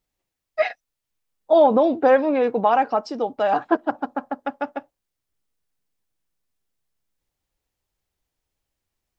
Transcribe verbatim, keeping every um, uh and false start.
어, 너무 벨붕이야. 이거 말할 가치도 없다, 야.